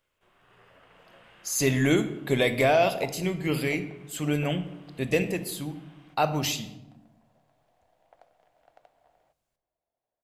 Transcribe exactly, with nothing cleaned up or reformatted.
C'est le que la gare est inaugurée sous le nom de Dentetsu Aboshi.